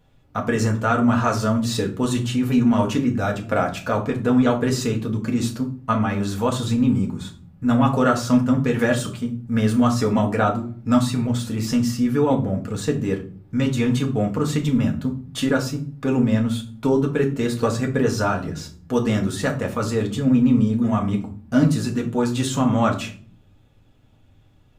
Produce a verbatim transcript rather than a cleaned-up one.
Apresentar uma razão de ser positiva e uma utilidade prática ao perdão e ao preceito do Cristo: amai os vossos inimigos. Não há coração tão perverso que, mesmo a seu malgrado, não se mostre sensível ao bom proceder. Mediante o bom procedimento, tira-se, pelo menos, todo pretexto às represálias, podendo-se até fazer de um inimigo um amigo, antes e depois de sua morte.